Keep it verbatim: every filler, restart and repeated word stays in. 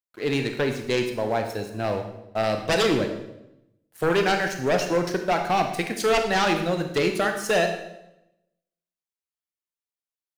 any of the crazy dates. My wife says no. Uh, but anyway, forty-niners rush road trip dot com. Tickets are up now, even though the dates aren't set.